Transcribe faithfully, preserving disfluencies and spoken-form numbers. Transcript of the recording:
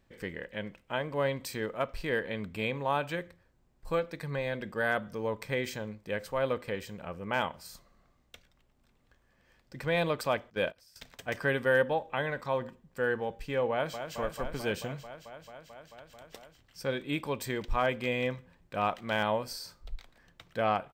figure. And I'm going to, up here in game logic, put the command to grab the location, the X Y location of the mouse. The command looks like this. I create a variable. I'm going to call the variable P O S, short for position. Set it equal to pygame.mouse.position.